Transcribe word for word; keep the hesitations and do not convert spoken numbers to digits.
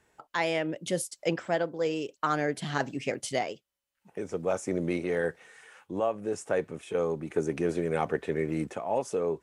I am just incredibly honored to have you here today. It's a blessing to be here. Love this type of show because it gives me an opportunity to also